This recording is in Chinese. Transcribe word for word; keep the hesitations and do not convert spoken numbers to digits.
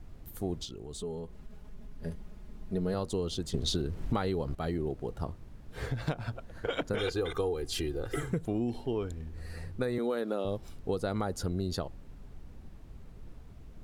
复职，我说，哎、欸，你们要做的事情是卖一碗白玉萝卜汤，真的是有够委屈的。不会，那因为呢，我在卖陈明小。